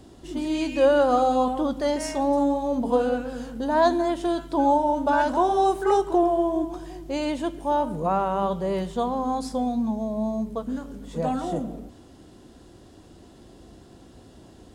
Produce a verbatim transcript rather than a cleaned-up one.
Si dehors tout est sombre, la neige tombe à gros flocons, et je crois voir des gens sans nombre. Dans l'ombre.